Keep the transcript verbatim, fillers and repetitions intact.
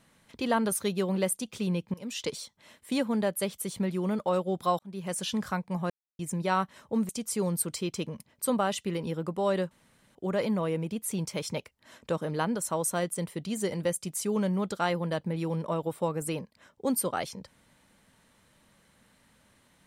Die Landesregierung lässt die Kliniken im Stich. vierhundertsechzig Millionen Euro brauchen die hessischen Krankenhäuser in diesem Jahr, um Investitionen zu tätigen, zum Beispiel in ihre Gebäude oder in neue Medizintechnik. Doch im Landeshaushalt sind für diese Investitionen nur dreihundert Millionen Euro vorgesehen. Unzureichend.